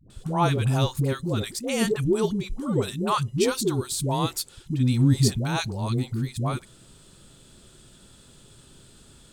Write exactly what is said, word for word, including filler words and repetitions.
private healthcare clinics, and it will be permanent, not just a response to the recent backlog increased by the